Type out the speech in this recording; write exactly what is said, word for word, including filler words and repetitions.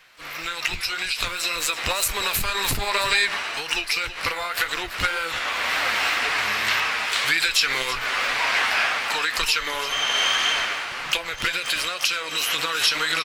Ne odlučuje ništa vezano za plasman na Final Four, ali odlučuje prvaka grupe. Vidjet ćemo koliko ćemo tome pridati značaj, odnosno da li ćemo igrati